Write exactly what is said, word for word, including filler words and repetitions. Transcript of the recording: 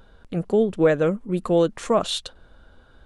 In cold weather, we call it frost.